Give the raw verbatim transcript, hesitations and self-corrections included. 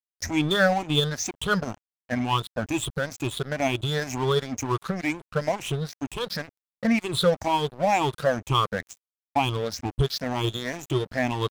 between now and the end of September, and wants participants to submit ideas relating to recruiting, promotions, retention, and even so-called wildcard topics. Finalists will pitch their ideas to a panel of